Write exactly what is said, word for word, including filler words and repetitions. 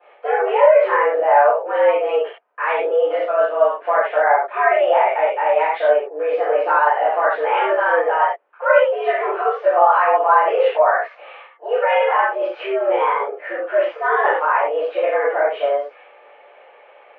There'll be other times, though, when I think I need disposable forks for a party. I, I, I actually recently saw uh, forks on Amazon and thought, great, these are compostable, I will buy these forks. You write about these two men who personify these two different approaches